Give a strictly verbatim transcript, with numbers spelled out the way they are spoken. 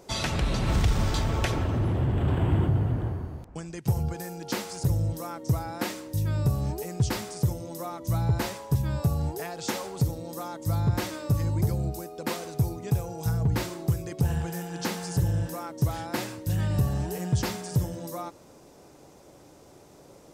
When they pump it in the Jeeps, it's gon' rock right. True. In the streets, it's gon' rock right. True. At a show, it's gon' rock right. True. Here we go with the butters, boo, you know how we do. When they pump it in the Jeeps, it's gon' rock right. In the streets, it's gon' rock.